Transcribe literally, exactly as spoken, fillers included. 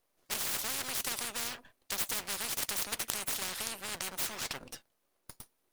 Ich freue mich darüber, dass der Bericht des Mitglieds Jarivi dem zustimmt.